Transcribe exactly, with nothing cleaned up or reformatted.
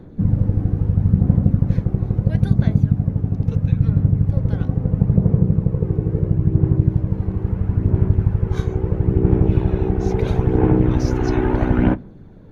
これ通ったでしょ。通ったよ。うん、通ったらしかも明日じゃん。